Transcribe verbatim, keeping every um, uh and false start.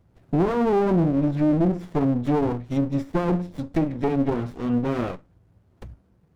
When Ronnie is released from jail, he decides to take vengeance on Nara.